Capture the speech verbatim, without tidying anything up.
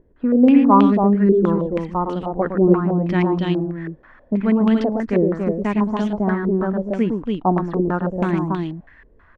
He remained longer than usual with his bottle of port wine dining room, and when he went upstairs, he sat himself down and fell asleep almost without a sign.